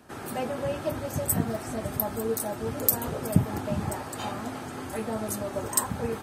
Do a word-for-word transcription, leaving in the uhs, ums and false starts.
By the way, you can visit our website at w w w dot creative paint dot com or download mobile app for your